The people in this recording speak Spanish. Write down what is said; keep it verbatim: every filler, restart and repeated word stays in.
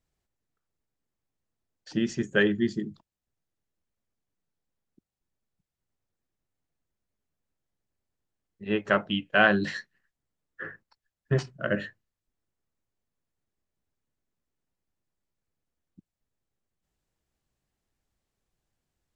Sí, sí, está difícil. Eh, capital. A ver,